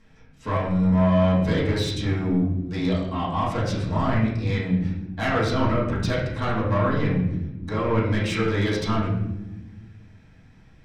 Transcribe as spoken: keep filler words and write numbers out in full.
From uh, Vegas to the uh, offensive line in Arizona, protect Kyler Murray and go and make sure that he has time to